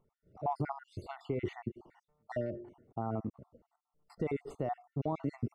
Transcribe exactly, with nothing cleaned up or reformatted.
Alzheimer's Association that um, states that one in